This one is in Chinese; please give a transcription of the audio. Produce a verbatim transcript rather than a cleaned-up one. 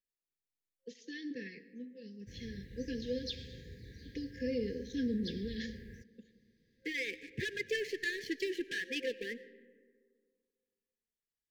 三百英镑，我天啊，我感觉都可以换个门了。对，他们就是当时就是把那个完。